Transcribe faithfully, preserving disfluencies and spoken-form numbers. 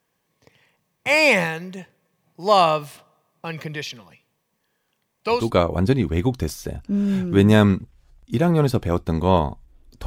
and love unconditionally. Those... 또가 완전히 왜곡됐어요. 음. 왜냐하면 일 학년에서 배웠던 거